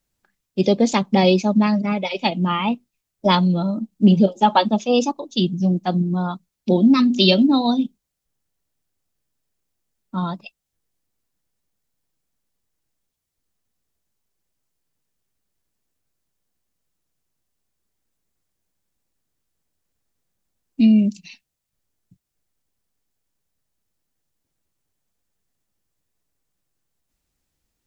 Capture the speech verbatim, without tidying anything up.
Thì tôi cứ sạc đầy xong mang ra đấy thoải mái làm. ờ, Bình thường ra quán cà phê chắc cũng chỉ dùng tầm uh, bốn năm tiếng thôi. Ờ, thế, ừ,